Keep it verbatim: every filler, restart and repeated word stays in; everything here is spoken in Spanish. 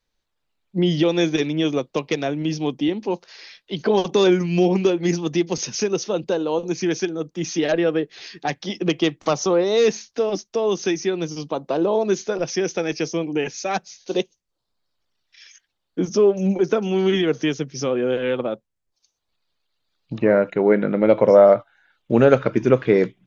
millones de niños la toquen al mismo tiempo y como todo el mundo al mismo tiempo se hace los pantalones y ves el noticiario de aquí, de que pasó esto, todos se hicieron en sus pantalones, las ciudades están hechas un desastre. Esto, está muy, muy divertido ese episodio, de verdad. Ya, qué bueno, no me lo acordaba. Uno de los capítulos que